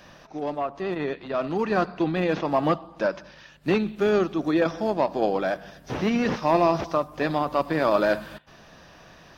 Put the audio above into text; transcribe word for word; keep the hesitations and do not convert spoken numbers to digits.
oma tee ja nurjatu mees oma mõtted ning pöördugu Jehova poole, siis halastab tema ta peale